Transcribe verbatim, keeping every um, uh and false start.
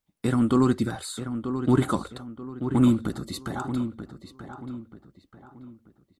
Era un dolore diverso, era un, dolore un diverso, ricordo, un, dolore un impeto disperato, un impeto disperato, un impeto disperato.